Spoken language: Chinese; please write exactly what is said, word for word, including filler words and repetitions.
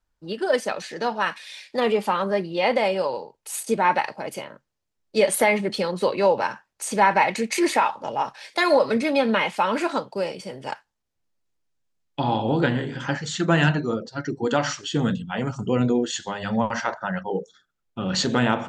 一个小时的话，那这房子也得有七八百块钱，也三十平左右吧，七八百这至少的了。但是我们这面买房是很贵，现在。哦，我感觉还是西班牙这个它这个国家属性问题吧，因为很多人都喜欢阳光沙滩，然后呃，西班牙